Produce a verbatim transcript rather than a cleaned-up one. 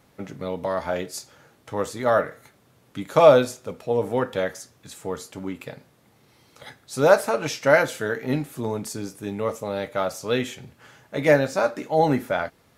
one hundred millibar heights towards the Arctic, because the polar vortex is forced to weaken. So that's how the stratosphere influences the North Atlantic Oscillation. Again, it's not the only factor.